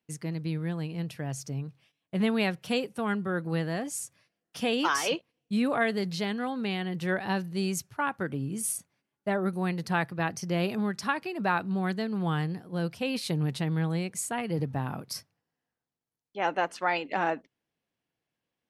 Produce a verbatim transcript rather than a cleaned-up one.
is going to be really interesting. And then we have Kate Thornburg with us. Kate, Hi. You are the general manager of these properties that we're going to talk about today. And we're talking about more than one location, which I'm really excited about. Yeah, that's right. Uh,